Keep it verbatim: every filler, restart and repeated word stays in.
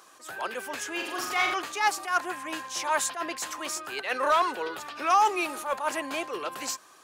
This wonderful treat was dangled just out of reach. Our stomachs twisted and rumbled, longing for but a nibble of this